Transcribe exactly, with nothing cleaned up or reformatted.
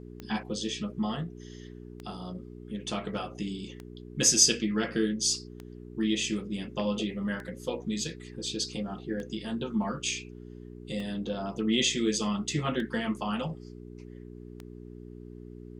acquisition of mine. Um, you know, talk about the Mississippi Records reissue of the Anthology of American Folk Music. This just came out here at the end of March, and uh, the reissue is on two hundred gram vinyl.